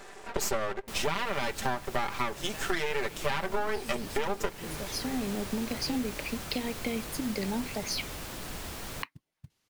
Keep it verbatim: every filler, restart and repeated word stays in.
episode, John and I talked about how he created a category and built it. L'inflation et une augmentation des prix caractéristiques de l'inflation.